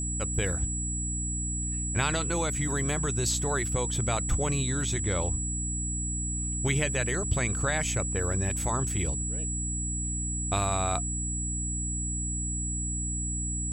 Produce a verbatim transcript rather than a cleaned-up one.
up there. And I don't know if you remember this story, folks. About twenty years ago, we had that airplane crash up there in that farm field. Right. Uh,